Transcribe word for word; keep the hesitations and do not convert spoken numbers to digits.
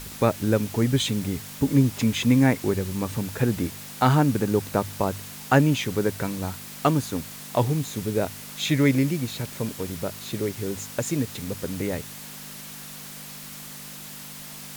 pa lam koibashingi pukning chingshningai oiraba mafam kharadi ahanbada Loktak Path, anisubada Kangla amasung ahum subada Shiroi Lili gi shatfam oriba Shiroi Hills asina chingba panba yai.